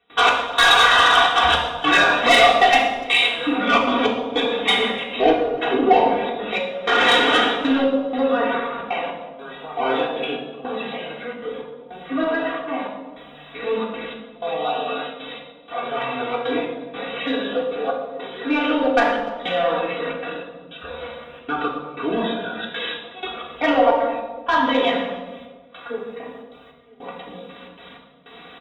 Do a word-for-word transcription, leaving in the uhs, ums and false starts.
Jag lovar, aldrig igen. Skugga.